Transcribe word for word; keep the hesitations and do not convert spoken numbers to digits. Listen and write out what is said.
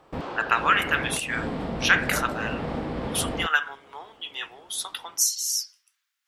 La parole est à Monsieur Jacques Krabal, pour soutenir l'amendement numéro cent trente-six.